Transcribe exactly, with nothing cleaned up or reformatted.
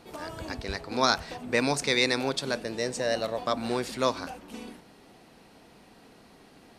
a, a quien le acomoda. Vemos que viene mucho la tendencia de la ropa muy floja.